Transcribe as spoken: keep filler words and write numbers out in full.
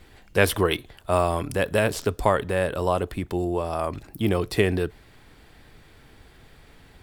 That's great. Um, that that's the part that a lot of people, um, you know, tend to